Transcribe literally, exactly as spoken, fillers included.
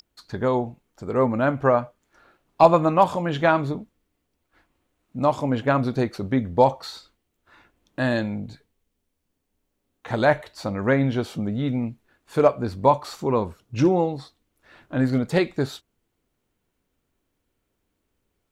to go to the Roman emperor. Other than Nachum Ish Gamzu. Nachum Ish Gamzu takes a big box and collects and arranges from the Yidden, fill up this box full of jewels, and he's going to take this